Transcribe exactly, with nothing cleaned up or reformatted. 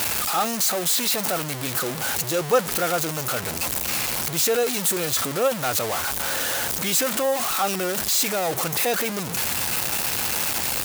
आं सावस्रि सेन्टारनि बिलखौ जोबोद रागा जोंनो ओंखारदों। बिसोरो इन्सुरेन्सखौनो नाजावा। बिसोरथ' आंनो सिगाङाव खोन्थायाखैमोन।